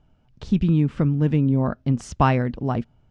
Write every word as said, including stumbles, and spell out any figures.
keeping you from living your inspired life.